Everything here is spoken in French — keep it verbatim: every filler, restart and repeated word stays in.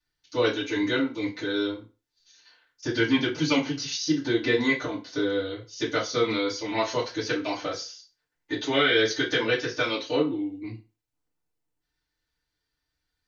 pour être jungle, donc euh, c'est devenu de plus en plus difficile de gagner quand euh, ces personnes sont moins fortes que celles d'en face. Et toi, est-ce que tu aimerais tester un autre rôle ou...